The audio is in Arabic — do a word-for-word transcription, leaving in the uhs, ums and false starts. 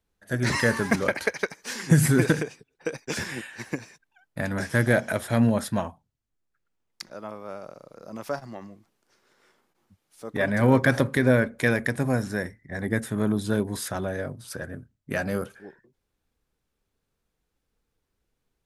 محتاج الكاتب دلوقتي. يعني محتاج افهمه واسمعه. انا انا فاهمه عموما. يعني فكنت هو بحب. كتب كده كده، كتبها ازاي؟ يعني جت في باله ازاي؟ بص عليا، بص يعني يعني